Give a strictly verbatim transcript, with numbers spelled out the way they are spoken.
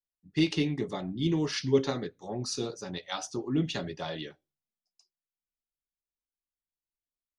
In Peking gewann Nino Schurter mit Bronze seine erste Olympiamedaille.